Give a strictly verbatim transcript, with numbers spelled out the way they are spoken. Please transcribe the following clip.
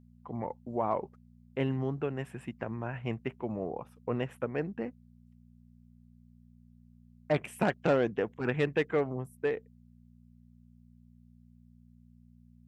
como, wow, el mundo necesita más gente como vos. Honestamente, exactamente, por gente como usted.